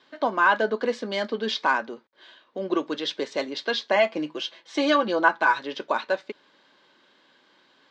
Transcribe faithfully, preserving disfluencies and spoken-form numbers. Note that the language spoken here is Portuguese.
Retomada do crescimento do Estado. Um grupo de especialistas técnicos se reuniu na tarde de quarta-feira